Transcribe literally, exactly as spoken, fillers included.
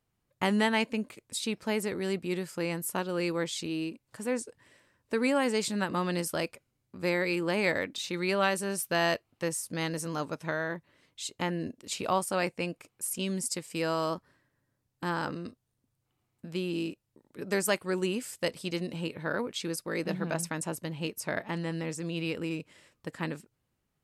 And then I think she plays it really beautifully and subtly where she, because there's, the realization in that moment is like very layered. She realizes that this man is in love with her. She, and she also, I think, seems to feel um, the, there's like relief that he didn't hate her, which she was worried that mm-hmm. her best friend's husband hates her. And then there's immediately the kind of